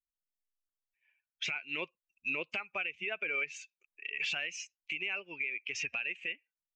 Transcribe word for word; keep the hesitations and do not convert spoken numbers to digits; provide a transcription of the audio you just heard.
O sea, no, no tan parecida, pero es... O sea, es, tiene algo que, que se parece,